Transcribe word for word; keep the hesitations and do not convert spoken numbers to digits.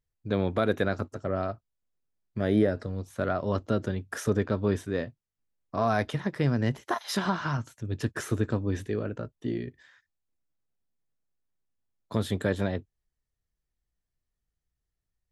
でもバレてなかったから、まあいいやと思ってたら、終わった後にクソデカボイスで、おい、アキラくん今寝てたでしょーつってめっちゃクソデカボイスで言われたっていう、懇親会じゃない